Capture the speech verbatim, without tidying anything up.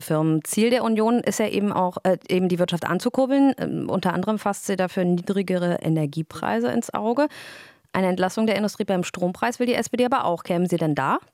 Firmen. Ziel der Union ist ja eben auch, äh, eben die Wirtschaft anzukurbeln. Ähm, unter anderem fasst sie dafür niedrigere Energiepreise ins Auge. Eine Entlassung der Industrie beim Strompreis will die S P D aber auch. Kämen Sie denn da